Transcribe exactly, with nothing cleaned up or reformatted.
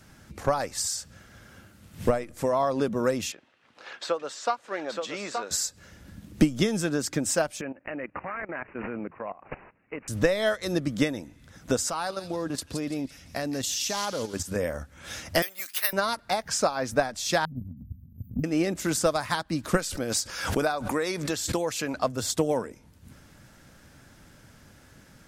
price, right, for our liberation. So the suffering of so Jesus begins at his conception and it climaxes in the cross. It's there in the beginning. The silent word is pleading and the shadow is there. And you cannot excise that shadow in the interest of a happy Christmas without grave distortion of the story.